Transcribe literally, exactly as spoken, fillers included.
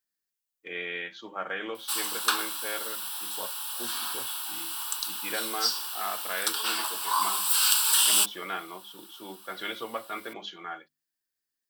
Eh, sus arreglos siempre suelen ser tipo acústicos y, y tiran más a atraer al público, que es más emocional, ¿no? Su, sus canciones son bastante emocionales.